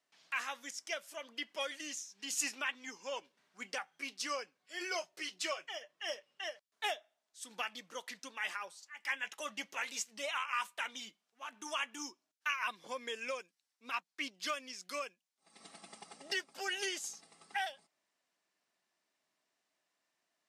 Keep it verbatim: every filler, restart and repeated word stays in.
I have escaped from the police. This is my new home with the pigeon. Hello, pigeon. Eh, eh, eh, eh. Somebody broke into my house. I cannot call the police. They are after me. What do I do? I am home alone. My pigeon is gone. The police. Eh.